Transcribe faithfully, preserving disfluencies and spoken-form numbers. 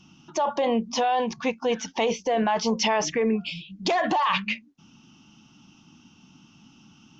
looked up and turned quickly to face the imagined terror, screaming, "Get back!"